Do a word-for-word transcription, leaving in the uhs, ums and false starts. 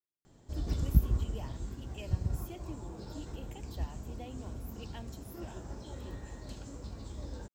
Tutti questi giganti erano sia temuti e cacciati dai nostri ancestrali.